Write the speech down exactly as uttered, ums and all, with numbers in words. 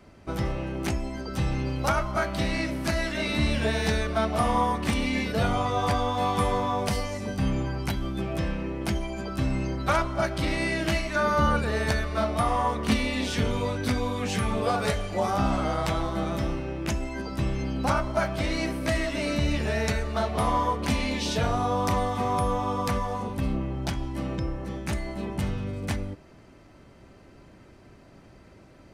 Papa qui fait rire et maman qui danse. Papa qui rigole et maman qui joue toujours avec moi. Papa qui fait rire et maman qui chante.